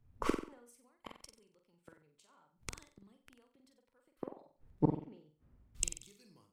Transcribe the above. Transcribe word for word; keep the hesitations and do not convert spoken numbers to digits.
Even those who aren't actively looking for a new job, but might be open to the perfect role, like me. In a given month,